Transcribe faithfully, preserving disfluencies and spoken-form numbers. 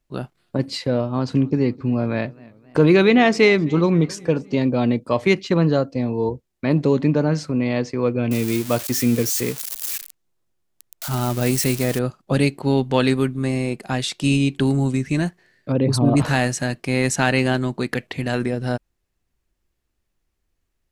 होगा। अच्छा, हाँ सुन के देखूंगा मैं। कभी कभी ना ऐसे जो लोग मिक्स करते हैं गाने काफी अच्छे बन जाते हैं वो। मैंने दो तीन तरह से सुने हैं ऐसे हुआ गाने भी बाकी सिंगर्स से। हाँ भाई सही कह रहे हो। और एक वो बॉलीवुड में एक आशिकी टू मूवी थी ना, अरे उसमें हाँ। भी था ऐसा कि सारे गानों को इकट्ठे डाल दिया था।